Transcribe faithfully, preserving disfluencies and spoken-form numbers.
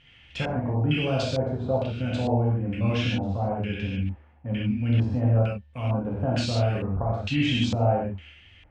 technical, legal aspects of self-defense all the way to the emotional side of it. And, and when you stand up on the defense side or the prosecution side,